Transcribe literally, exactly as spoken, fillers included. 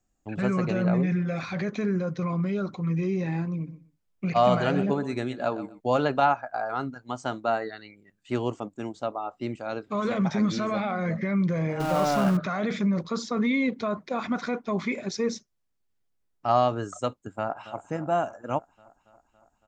هو مسلسل حلو، ده جميل قوي. من الحاجات الدرامية الكوميدية يعني اه درامي والاجتماعية. كوميدي جميل قوي. واقول لك بقى ح- عندك مثلا بقى يعني في غرفه مئتين وسبعة، في مش عارف اه لا، سفاح الجيزه. مئتين وسبعة جامدة، ده أصلا اه. أنت عارف إن القصة دي بتاعت أحمد خالد توفيق أساسا. اه بالظبط، فحرفيا بقى روعه.